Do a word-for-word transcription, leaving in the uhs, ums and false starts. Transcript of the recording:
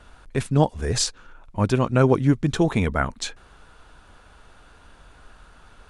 If not this, I do not know what you have been talking about.